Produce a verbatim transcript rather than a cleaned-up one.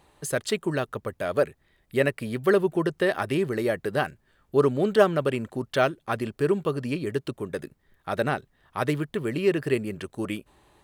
சர்ச்சைக்குள்ளாக்கப்பட்ட அவர், எனக்கு இவ்வளவு கொடுத்த அதே விளையாட்டு தான் ஒரு மூன்றாம் நபரின் கூற்றால் அதில் பெரும்பகுதியை எடுத்துக் கொண்டது, அதனால் அதை விட்டு வெளியேறுகிறேன் என்று கூறி.